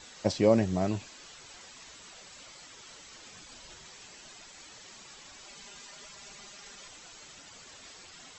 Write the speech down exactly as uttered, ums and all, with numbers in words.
Vacaciones, mano.